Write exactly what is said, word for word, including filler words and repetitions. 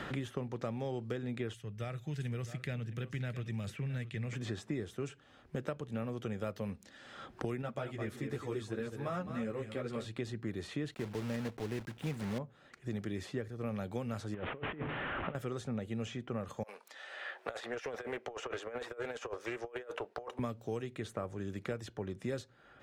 Στον ποταμό Μπέλιγκερ στο Ντάρχουθ ενημερώθηκαν ότι πρέπει να προετοιμαστούν να εκενώσουν τις εστίες τους μετά από την άνοδο των υδάτων. Μπορεί να παγιδευτείτε χωρίς ρεύμα, νερό και άλλες βασικές υπηρεσίες και μπορεί να είναι πολύ επικίνδυνο για την υπηρεσία εκτάκτων αναγκών να σας διασώσει, αναφερόντας στην ανακοίνωση των αρχών. Να σημειώσουμε θέμη πως ορισμένες υδάτινες οδοί βορεία του Πορτ Μακόρι και στα βορειοδυτικά της πολιτείας